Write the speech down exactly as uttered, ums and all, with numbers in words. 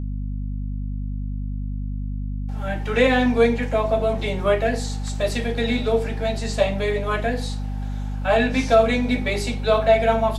Uh, today I am going to talk about the inverters, specifically low frequency sine wave inverters. I will be covering the basic block diagram of